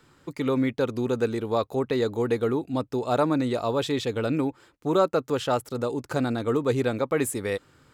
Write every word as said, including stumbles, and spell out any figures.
Kilometre ದೂರದಲ್ಲಿರುವ ಕೋಟೆಯ ಗೋಡೆಗಳು ಮತ್ತು ಅರಮನೆಯ ಅವಶೇಷಗಳನ್ನು ಪುರಾತತ್ವಶಾಸ್ತ್ರದ ಉತ್ಖನನಗಳು ಬಹಿರಂಗಪಡಿಸಿವೆ.